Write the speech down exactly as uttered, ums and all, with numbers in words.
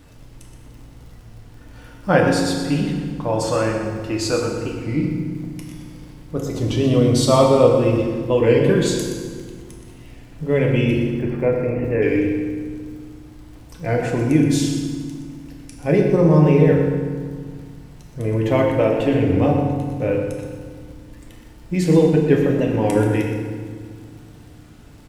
Hi, this is Pete, call sign K seven P P, with the continuing saga of the boat anchors. We're going to be discussing today actual use. How do you put them on the air? I mean, we talked about tuning them up, but these are a little bit different than modern day.